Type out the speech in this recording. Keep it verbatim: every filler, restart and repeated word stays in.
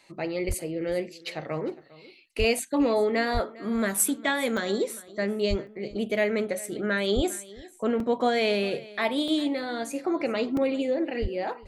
acompaña el desayuno del chicharrón, que es como una masita de maíz, también li- literalmente así, maíz con un poco de harina, así es como que maíz molido en realidad,